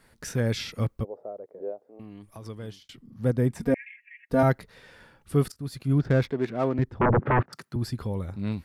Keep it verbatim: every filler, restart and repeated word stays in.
siehst du jemanden, der hergeht. Yeah. Mm. Also weißt, wenn du jetzt in den Tagen fünfzigtausend Views hast, dann wirst du auch nicht hundertfünfzigtausend holen. Mm.